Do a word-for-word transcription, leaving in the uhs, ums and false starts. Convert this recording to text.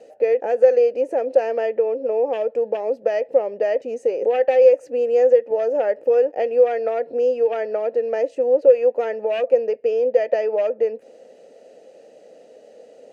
As a lady, sometime I don't know how to bounce back from that, he says. What I experienced, it was hurtful, and you are not me, you are not in my shoes, so you can't walk in the pain that I walked in.